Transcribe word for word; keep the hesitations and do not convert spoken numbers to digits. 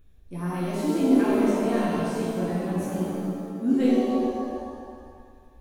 Jeg jeg synes egentlig, det er ret fascinerende at se, hvordan man sådan udvikler